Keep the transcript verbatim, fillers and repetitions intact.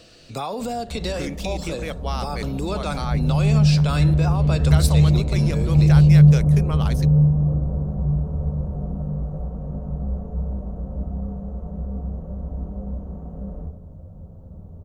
Bauwerke der Epoche waren nur dank neuer Steinbearbeitungstechniken möglich.